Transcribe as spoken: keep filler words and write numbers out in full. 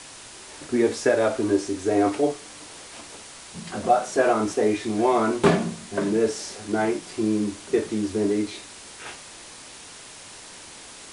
we have set up in this example. I bought set on station one, and this nineteen fifties vintage